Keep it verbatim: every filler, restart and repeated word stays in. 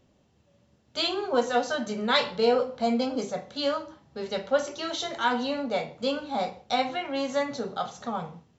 Ding was also denied bail pending his appeal, with the prosecution arguing that Ding had every reason to abscond.